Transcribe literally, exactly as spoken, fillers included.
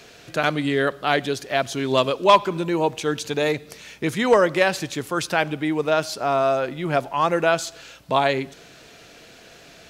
Time of year, I just absolutely love it. Welcome to New Hope Church today. If you are a guest, it's your first time to be with us. Uh, you have honored us by